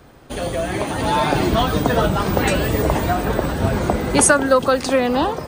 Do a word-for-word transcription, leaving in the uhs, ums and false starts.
ये सब local train है।